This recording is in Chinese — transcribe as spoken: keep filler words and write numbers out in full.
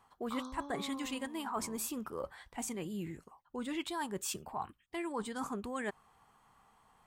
我觉得他本身就是一个内耗型的性格，他现在抑郁了，我觉得是这样一个情况。但是我觉得很多人